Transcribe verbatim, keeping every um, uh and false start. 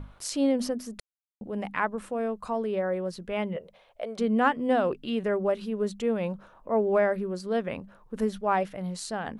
seen him since the time when the Aberfoyle colliery was abandoned, and did not know either what he was doing or where he was living with his wife and his son.